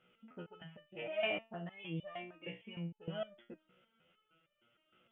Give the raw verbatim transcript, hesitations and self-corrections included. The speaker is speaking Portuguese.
eu estou nessa dieta, né, e já emagreci um tanto,